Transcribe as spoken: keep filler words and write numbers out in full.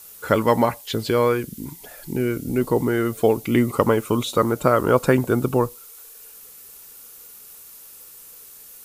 själva matchen. Så jag, nu, nu kommer ju folk lyncha mig fullständigt här. Men jag tänkte inte på det.